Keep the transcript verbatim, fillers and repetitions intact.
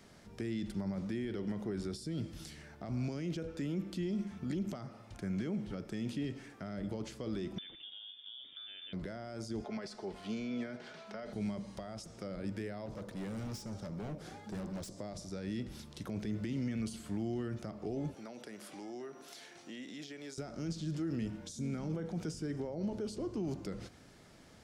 peito, mamadeira, alguma coisa assim, a mãe já tem que limpar, entendeu? Já tem que, ah, igual eu te falei, com gás ou com uma escovinha, tá? Com uma pasta ideal para criança, tá bom? Tem algumas pastas aí que contém bem menos flúor, tá? Ou não tem flúor. E higienizar antes de dormir, senão vai acontecer igual uma pessoa adulta.